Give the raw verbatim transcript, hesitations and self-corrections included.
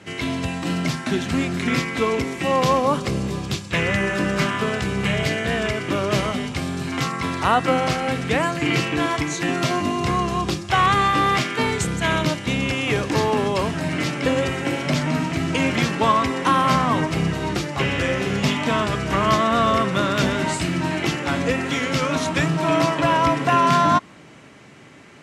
'Cause we could go for ever and ever. Aber Galley's not too bad this time of year. Oh, if, if you want, I'll, I'll make a promise. And if you stick around,